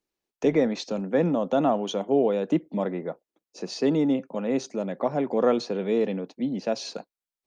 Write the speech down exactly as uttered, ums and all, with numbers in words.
Tegemist on Venno tänavuse hooaja tippmargiga, sest senini on eestlane kahel korral serveerinud viis ässa.